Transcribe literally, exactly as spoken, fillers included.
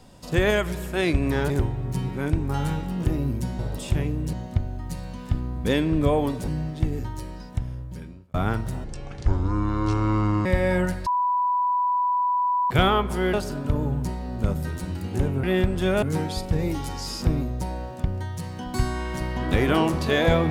Everything I am, even my name changed. Been going through just been fine. Comfort doesn't know nothing, never in just stays the same. They don't tell